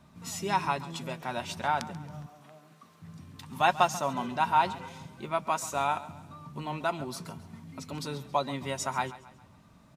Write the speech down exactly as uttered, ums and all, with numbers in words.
Se a rádio estiver cadastrada, vai passar o nome da rádio e vai passar o nome da música. Mas como vocês podem ver, essa rádio